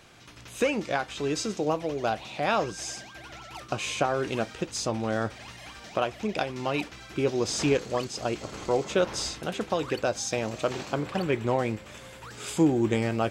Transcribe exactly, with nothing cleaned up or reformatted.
think, actually, this is the level that has a shard in a pit somewhere. But I think I might be able to see it once I approach it. And I should probably get that sandwich. I'm, I'm kind of ignoring food, and I